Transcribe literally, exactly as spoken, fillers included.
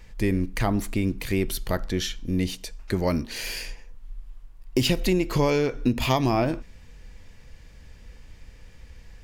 den Kampf gegen Krebs praktisch nicht gewonnen. Ich habe die Nicole ein paar Mal